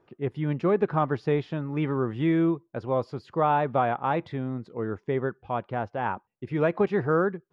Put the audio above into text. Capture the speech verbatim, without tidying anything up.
If you enjoyed the conversation, leave a review as well as subscribe via iTunes or your favorite podcast app. If you like what you heard,